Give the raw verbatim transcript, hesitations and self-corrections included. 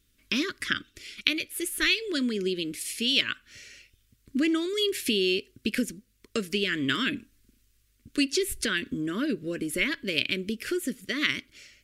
outcome. And it's the same when we live in fear. We're normally in fear because of the unknown. We just don't know what is out there. And because of that,